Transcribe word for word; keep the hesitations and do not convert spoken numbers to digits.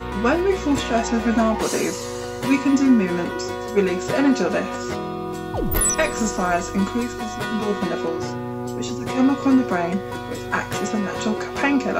When we feel stress within our bodies, we can do movements to release the energy of this. Exercise increases endorphin levels, which is a chemical in the brain which acts as a natural painkiller.